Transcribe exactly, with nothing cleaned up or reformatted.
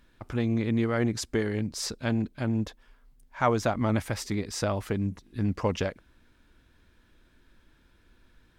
happening in your own experience, and and how is that manifesting itself in in project?